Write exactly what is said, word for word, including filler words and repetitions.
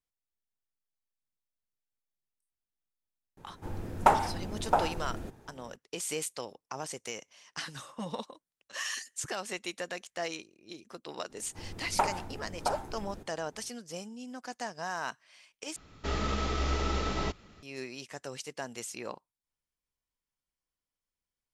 あ、それもちょっと今、あの、エスエス と合わせて、あの使わせていただきたい言葉です。確かに今ね、ちょっと思ったら私の前任の方が、S いう言い方をしてたんですよ。